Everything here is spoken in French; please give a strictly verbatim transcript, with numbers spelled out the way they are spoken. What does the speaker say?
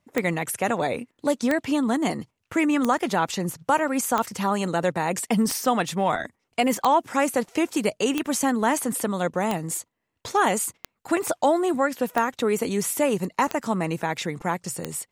for your next getaway, like European linen, premium luggage options, buttery soft Italian leather bags, and so much more. And is all priced at fifty to eighty percent less than similar brands. Plus, Quince only works with factories that use safe and ethical manufacturing practices.